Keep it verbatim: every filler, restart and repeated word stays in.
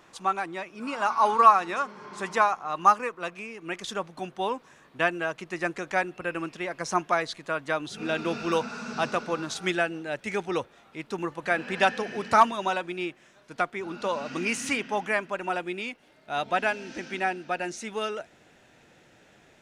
semangatnya. Inilah auranya sejak uh, maghrib lagi mereka sudah berkumpul dan uh, kita jangkakan Perdana Menteri akan sampai sekitar jam sembilan dua puluh ataupun sembilan tiga puluh. Itu merupakan pidato utama malam ini. Tetapi untuk mengisi program pada malam ini, uh, Badan Pimpinan Badan Sivil